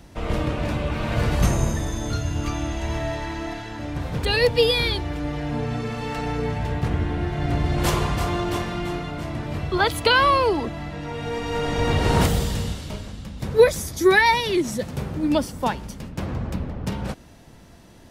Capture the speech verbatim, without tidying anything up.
deux p m Let's go! We're strays! We must fight.